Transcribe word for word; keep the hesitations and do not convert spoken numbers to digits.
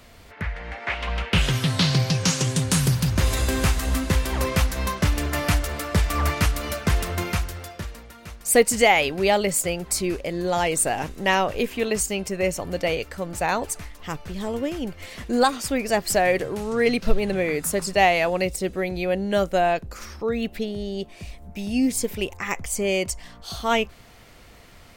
So today we are listening to Eliza. Now, if you're listening to this on the day it comes out, happy Halloween. Last week's episode really put me in the mood. So today I wanted to bring you another creepy, beautifully acted, high